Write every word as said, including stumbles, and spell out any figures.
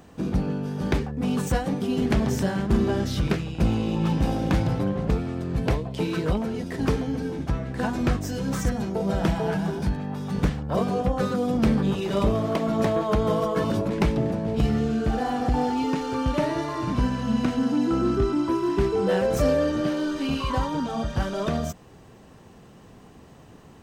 岬の桟橋沖を行く貨物船は黄金色